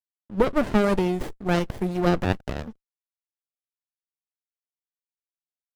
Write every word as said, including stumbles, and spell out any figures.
What were holidays like for you all back then?